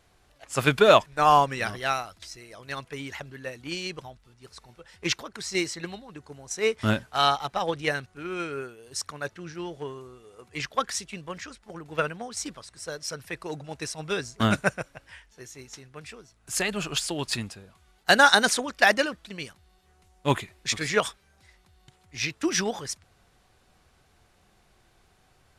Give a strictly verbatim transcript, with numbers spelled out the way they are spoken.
Ça fait peur. Non, mais il n'y a rien. Tu sais, on est un pays, alhamdoulilah, libre, on peut dire ce qu'on peut. Et je crois que c'est le moment de commencer ouais. à, à parodier un peu ce qu'on a toujours... Euh, et je crois que c'est une bonne chose pour le gouvernement aussi, parce que ça, ça ne fait qu'augmenter son buzz. Ouais. c'est une bonne chose. Saïd, واش صوتي انت؟ انا انا صوت العداله والتنميه. اوكي. Je te jure, j'ai toujours